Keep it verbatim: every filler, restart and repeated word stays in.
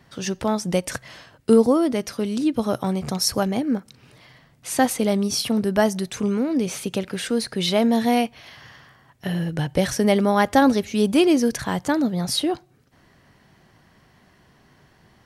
je pense, d'être heureux, d'être libre en étant soi-même. Ça, c'est la mission de base de tout le monde et c'est quelque chose que j'aimerais euh, bah, personnellement atteindre et puis aider les autres à atteindre, bien sûr.